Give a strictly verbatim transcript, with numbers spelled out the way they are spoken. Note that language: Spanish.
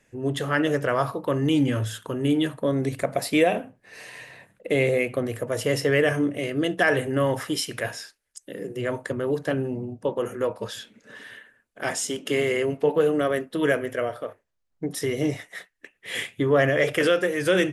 muchos años que trabajo con niños, con niños con discapacidad, eh, con discapacidades severas eh, mentales, no físicas. Eh, digamos que me gustan un poco los locos. Así que un poco es una aventura mi trabajo. Sí. Y bueno, es que yo, te- yo